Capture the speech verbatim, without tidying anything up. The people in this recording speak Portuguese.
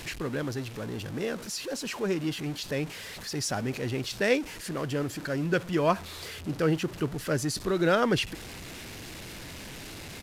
os problemas aí de planejamento, essas correrias que a gente tem, que vocês sabem que a gente tem, final de ano fica ainda pior, então a gente optou por fazer esse programa.